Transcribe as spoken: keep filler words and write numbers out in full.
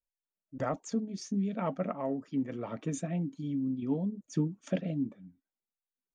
Dazu müssen wir aber auch in der Lage sein, die Union zu verändern.